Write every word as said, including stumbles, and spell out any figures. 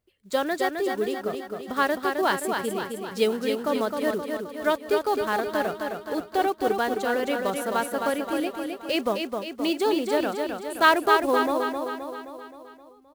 ଜନଜାତିଗୁଡ଼ିକ ଭାରତକୁ ଆସିଥିଲେ, ଯେଉଁଗୁଡ଼ିକ ମଧ୍ୟରୁ ପ୍ରତ୍ୟେକ ଭାରତର ଉତ୍ତର ପୂର୍ବାଞ୍ଚଳରେ ବସବାସ କରିଥିଲେ ଏବଂ ନିଜ ନିଜର ସାର୍ବଭୌମ